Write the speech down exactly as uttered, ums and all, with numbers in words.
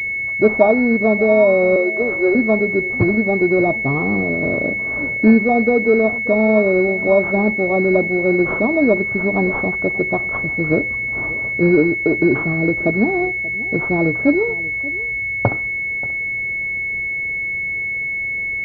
De ça, ils vendaient des œufs, ils vendaient des poules, ils vendaient des lapins. Euh, ils vendaient de leur temps euh, aux voisins pour aller labourer les champs, mais il y avait toujours un échange quelque part qui se faisait. Et, et, et ça allait très bien, hein. Et ça allait très bien.